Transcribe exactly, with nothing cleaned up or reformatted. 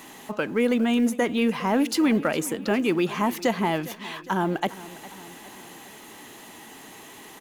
It really means that you have to embrace it, don't you? We have to have um, a